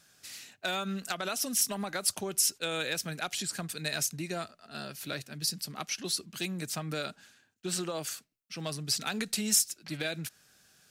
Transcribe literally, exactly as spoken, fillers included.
Ähm, aber lass uns noch mal ganz kurz äh, erstmal den Abstiegskampf in der ersten Liga äh, vielleicht ein bisschen zum Abschluss bringen. Jetzt haben wir Düsseldorf schon mal so ein bisschen angeteast. Die werden